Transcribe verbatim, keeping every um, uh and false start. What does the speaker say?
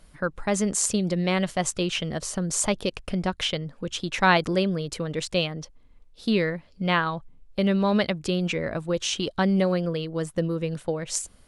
Her presence seemed a manifestation of some psychic conduction which he tried lamely to understand. Here, now, in a moment of danger of which she unknowingly was the moving force.